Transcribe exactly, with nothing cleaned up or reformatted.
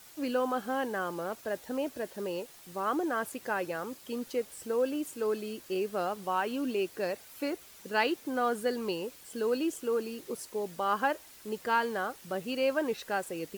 विलोमः नाम प्रथमे प्रथमे वामनासिकायां किञ्चित् स्लोलि स्लोलि एव वायु लेकर फिर राइट नोज़ल में स्लोलि स्लोलि उसको बाहर निकालना बहिरेव निष्कासयति।